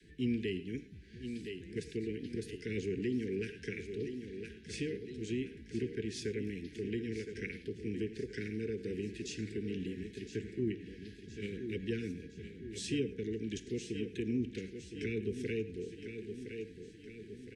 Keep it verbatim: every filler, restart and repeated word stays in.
in legno, in, legno, in, questo, in questo caso è legno laccato, sia così pure per il serramento, legno laccato con vetrocamera da venticinque millimetri, per cui eh, abbiamo sia per un discorso di tenuta caldo-freddo, caldo-freddo, caldo-freddo